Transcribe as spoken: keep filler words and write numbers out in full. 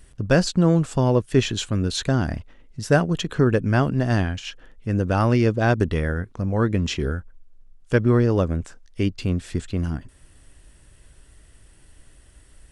The best known fall of fishes from the sky is that which occurred at Mountain Ash in the Valley of Aberdare, Glamorganshire, February eleventh, eighteen fifty-nine.